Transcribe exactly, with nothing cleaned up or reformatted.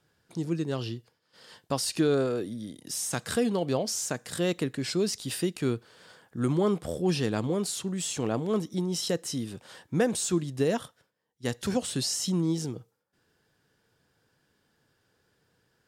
niveau de l'énergie. Parce que ça crée une ambiance, ça crée quelque chose qui fait que le moindre projet, la moindre solution, la moindre initiative, même solidaire, il y a toujours ce cynisme.